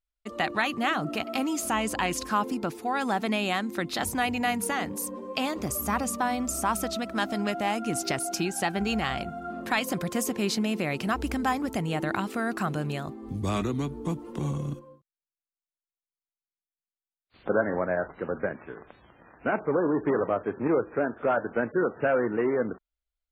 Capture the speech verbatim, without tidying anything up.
That right now, get any size iced coffee before eleven a.m. for just ninety-nine cents. And a satisfying sausage McMuffin with egg is just two seventy-nine. Price and participation may vary. Cannot be combined with any other offer or combo meal. Ba-da-ba-ba-ba. But anyone asks of adventures. That's the way we feel about this newest transcribed adventure of Terry Lee and